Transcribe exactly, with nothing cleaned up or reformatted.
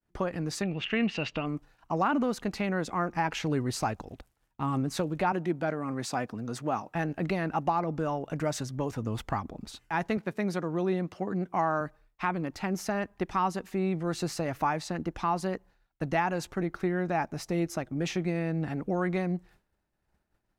put in the single stream system, a lot of those containers aren't actually recycled. Um, and so we got to do better on recycling as well. And again, a bottle bill addresses both of those problems. I think the things that are really important are having a ten cent deposit fee versus, say, a five cent deposit. The data is pretty clear that the states like Michigan and Oregon,